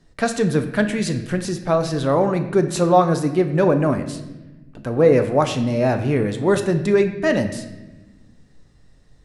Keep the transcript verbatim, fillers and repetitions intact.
Customs of countries and princes' palaces are only good so long as they give no annoyance. But the way of washing they have here is worse than doing penance.